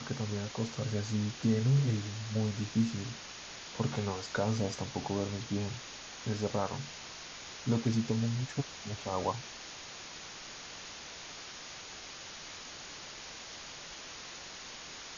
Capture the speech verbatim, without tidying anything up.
que también acostarse así lleno es muy difícil porque no descansas, tampoco duermes bien, es raro. Lo que sí tomo mucho es mucha agua.